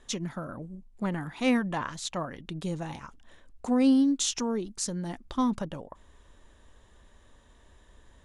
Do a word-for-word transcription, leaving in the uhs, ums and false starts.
watching her when her hair dye started to give out. Green streaks in that pompadour.